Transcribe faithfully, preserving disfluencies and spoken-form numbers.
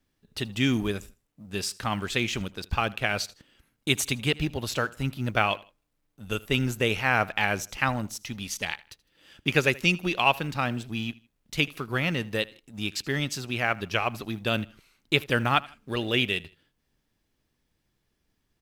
to do with this conversation, with this podcast. It's to get people to start thinking about the things they have as talents to be stacked. Because I think we oftentimes we take for granted that the experiences we have, the jobs that we've done, if they're not related